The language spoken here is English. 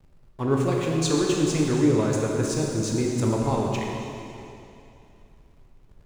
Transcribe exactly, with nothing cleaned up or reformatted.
On reflection, Sir Richmond seemed to realize that this sentence needed some apology.